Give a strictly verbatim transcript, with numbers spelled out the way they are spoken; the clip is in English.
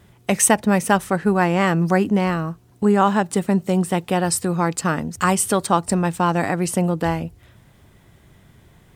accept myself for who I am right now. We all have different things that get us through hard times. I still talk to my Father every single day.